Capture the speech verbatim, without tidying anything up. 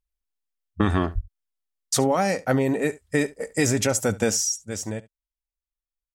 Mm-hmm. So why, I mean, it, it, is it just that this, this niche